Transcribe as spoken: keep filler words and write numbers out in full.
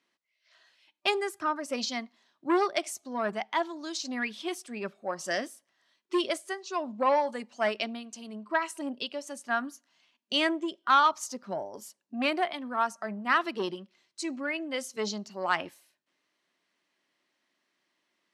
In this conversation, we'll explore the evolutionary history of horses, the essential role they play in maintaining grassland ecosystems, and the obstacles Manda and Ross are navigating to bring this vision to life.